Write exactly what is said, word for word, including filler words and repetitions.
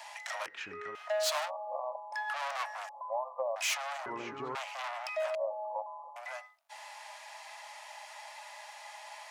collection. So, I'm sure you'll enjoy.